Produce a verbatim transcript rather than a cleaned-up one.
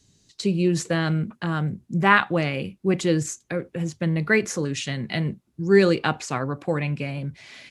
to use them um, that way, which is uh, has been a great solution and really ups our reporting game.